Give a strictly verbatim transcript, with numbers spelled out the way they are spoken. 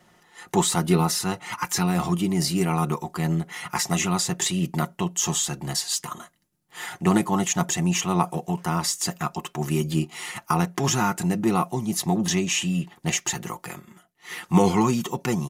Posadila se a celé hodiny zírala do oken a snažila se přijít na to, co se dnes stane. Donekonečna přemýšlela o otázce a odpovědi, ale pořád nebyla o nic moudřejší než před rokem. Mohlo jít o peníze.